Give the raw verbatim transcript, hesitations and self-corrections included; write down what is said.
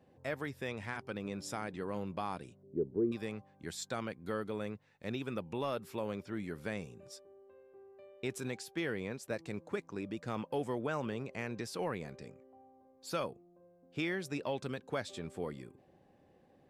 Everything happening inside your own body, your breathing, your stomach gurgling, and even the blood flowing through your veins. It's an experience that can quickly become overwhelming and disorienting. So, here's the ultimate question for you.